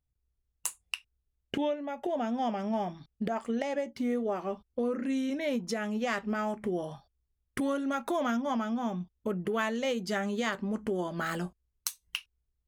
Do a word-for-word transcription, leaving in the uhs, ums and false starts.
Twol ma kome angom angom dok lebe tye woko orine i jang yat ma otwo. Twol ma kome angom angom odwalle i jang yat mutwo malo.